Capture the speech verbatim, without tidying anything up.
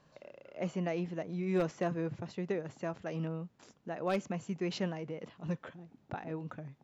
as in like if like you yourself you frustrated yourself like you know like why is my situation like that I want to cry but I won't cry